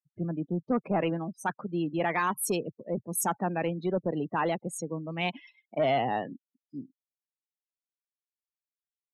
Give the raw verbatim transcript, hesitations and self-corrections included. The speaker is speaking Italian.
prima di tutto che arrivino un sacco di, di ragazzi e, e possiate andare in giro per l'Italia, che secondo me eh,